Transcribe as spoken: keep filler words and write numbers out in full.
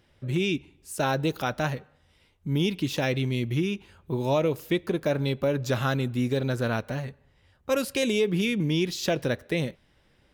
بھی صادق آتا ہے۔ میر کی شاعری میں بھی غور و فکر کرنے پر جہان دیگر نظر آتا ہے، پر اس کے لیے بھی میر شرط رکھتے ہیں